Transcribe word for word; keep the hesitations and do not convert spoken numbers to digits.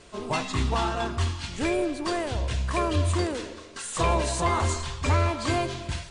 Dreams will come true. Soul sauce.